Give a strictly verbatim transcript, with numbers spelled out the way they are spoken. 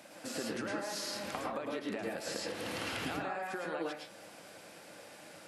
To address our budget deficit, not after election.